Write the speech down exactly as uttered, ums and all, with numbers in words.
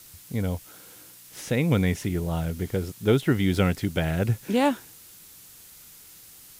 you know, saying when they see you live, because those reviews aren't too bad. Yeah.